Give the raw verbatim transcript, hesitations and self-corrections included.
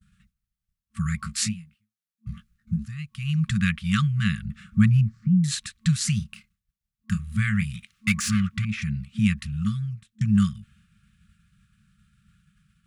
For I could see it. There came to that young man, when he ceased to seek, the very exaltation he had longed to know.